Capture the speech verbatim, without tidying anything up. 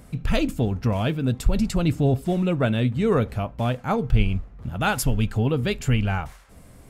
He paid for drive in the twenty twenty-four Formula Renault Euro Cup by Alpine. Now that's what we call a victory lap.